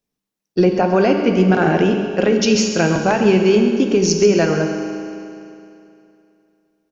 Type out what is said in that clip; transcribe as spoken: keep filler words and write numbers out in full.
Le tavolette di Mari registrano vari eventi che svelano la